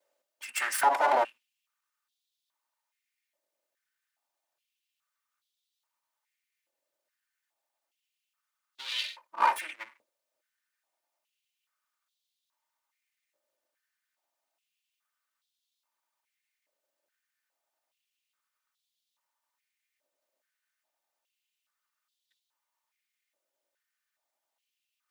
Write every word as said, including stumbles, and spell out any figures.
J'utilise sans problème.